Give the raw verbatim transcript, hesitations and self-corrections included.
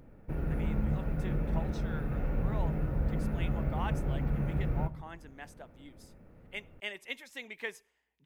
I mean, we look to culture or the world to explain what God's like, and we get all kinds of messed up views. And and it's interesting because